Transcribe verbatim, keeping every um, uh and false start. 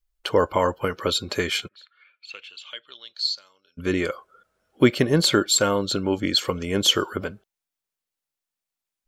to our PowerPoint presentations, such as hyperlinks, sound, and video. We can insert sounds and movies from the Insert ribbon.